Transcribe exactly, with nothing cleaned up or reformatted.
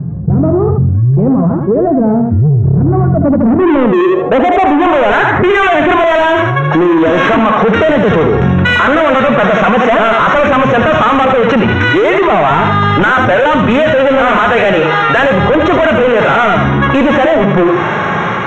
నీ ఎంకమ్మ కుట్టేనట్టు చూడు. అన్నం ఉండడం పెద్ద సమస్య, అసలు సమస్య అంతా సాంబార్తో వచ్చింది. ఏది బావా, నా పిల్లం బియ్య చదివిందన్న మాట కానీ దానికి కొంచెం కూడా తెలియదా? ఇది సరే ఉప్పు,